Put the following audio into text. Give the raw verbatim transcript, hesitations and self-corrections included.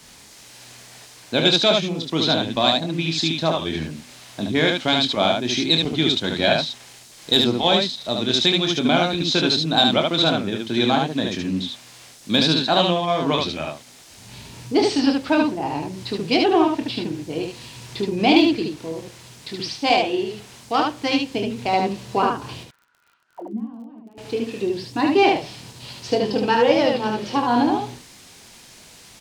Their discussion was presented by N B C Television, and here transcribed as she introduced her guest is the voice of a distinguished American citizen and representative to the United Nations, Missus Eleanor Roosevelt. This is a program to give an opportunity to many people to say what they think and why. And now I'd like to introduce my guest, Senator Maria Montano,